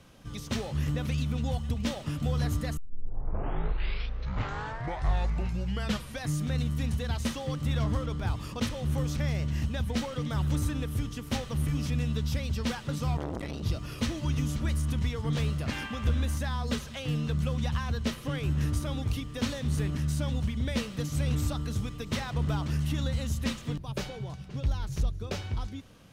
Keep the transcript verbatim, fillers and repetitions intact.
You squall, never even walk the walk, more or less that's. My album will manifest many things that I saw, did or heard about, or told firsthand, never word of mouth. What's in the future for the fusion and the change of rappers are in danger? Who will use wits to be a remainder when the missile is aimed to blow you out of the frame? Some will keep their limbs in, some will be maimed. The same suckers with the gab about killer instincts with my foa. Realize, sucker, I be